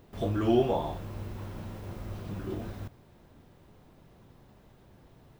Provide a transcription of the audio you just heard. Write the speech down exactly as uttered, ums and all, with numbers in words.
ผมรู้หมอผมรู้